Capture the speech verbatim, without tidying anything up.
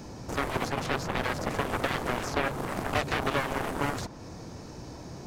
So it was interesting enough to follow that, but uh, I came along, of course.